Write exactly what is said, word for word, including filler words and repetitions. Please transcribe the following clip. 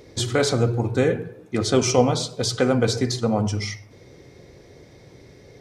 Es disfressa de porter i els seus homes es queden vestits de monjos.